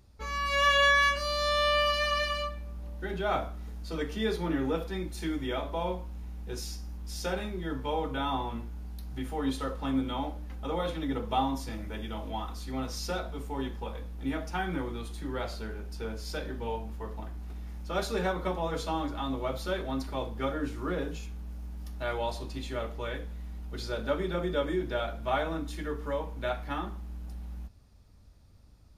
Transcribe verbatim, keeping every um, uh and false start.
Great job. So the key is when you're lifting to the up bow, is setting your bow down before you start playing the note. Otherwise you're going to get a bouncing that you don't want. So you want to set before you play. And you have time there with those two rests there to, to set your bow before playing. So I actually have a couple other songs on the website. One's called Gutter's Ridge that I will also teach you how to play, which is at w w w dot violin tutor pro dot com.